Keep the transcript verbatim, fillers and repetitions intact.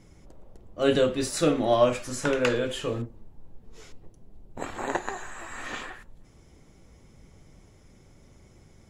Alter, bis zum Arsch, das hört er jetzt schon.